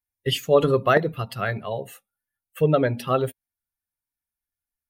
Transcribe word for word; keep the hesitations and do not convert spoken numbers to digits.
Ich fordere beide Parteien auf, fundamentale